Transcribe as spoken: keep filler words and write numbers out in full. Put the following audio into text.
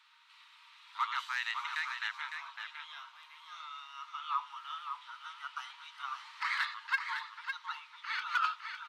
Quán cà phê này thiết kế đẹp đẹp đẹp. Bây giờ thấy hơi lâu rồi đó, lâu rồi nó trả tiền đi trời. Trả tiền đi chứ.